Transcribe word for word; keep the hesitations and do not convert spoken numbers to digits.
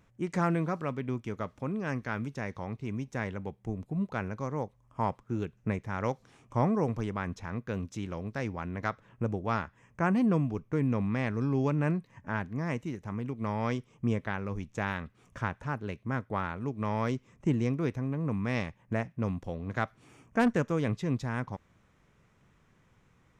อีกข่าวหนึ่งครับเราไปดูเกี่ยวกับผลงานการวิจัยของทีมวิจัยระบบภูมิคุ้มกันและก็โรคหอบหืดในทารกของโรงพยาบาลฉางเกิงจีหลงไต้หวันนะครับระบุว่าการให้นมบุตรด้วยนมแม่ล้วนๆนั้นอาจง่ายที่จะทำให้ลูกน้อยมีอาการโลหิตจางขาดธาตุเหล็กมากกว่าลูกน้อยที่เลี้ยงด้วยทั้งน้ำนมแม่และนมผงนะครับการเติบโตอย่างเชื่องช้าของ